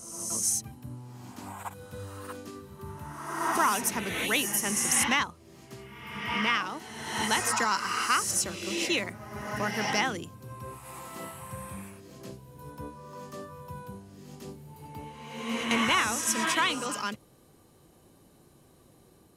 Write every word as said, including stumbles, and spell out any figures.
Frogs have a great sense of smell. Now, let's draw a half circle here for her belly. And now, some triangles on